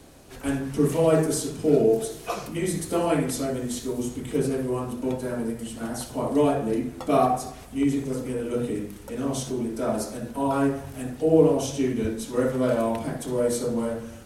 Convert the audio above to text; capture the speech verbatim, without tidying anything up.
and provide the support. Music's dying in so many schools because everyone's bogged down with English maths, quite rightly, but music doesn't get a look in. In our school it does, and I and all our students, wherever they are, packed away somewhere,